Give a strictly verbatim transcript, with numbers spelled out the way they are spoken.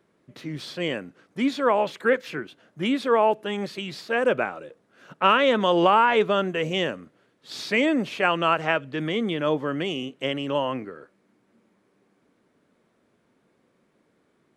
to sin. These are all scriptures. These are all things He said about it. I am alive unto Him. Sin shall not have dominion over me any longer.